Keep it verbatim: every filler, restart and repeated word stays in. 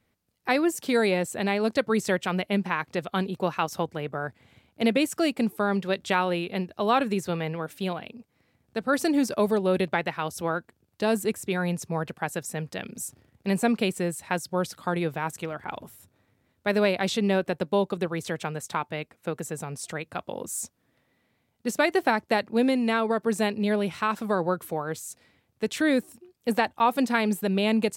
I was curious, and I looked up research on the impact of unequal household labor, and it basically confirmed what Jolly and a lot of these women were feeling. The person who's overloaded by the housework does experience more depressive symptoms, and in some cases has worse cardiovascular health. By the way, I should note that the bulk of the research on this topic focuses on straight couples. Despite the fact that women now represent nearly half of our workforce, the truth is that oftentimes the man gets